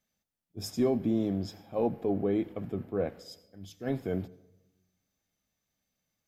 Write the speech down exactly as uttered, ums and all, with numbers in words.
The steel beams held the weight of the bricks and strengthened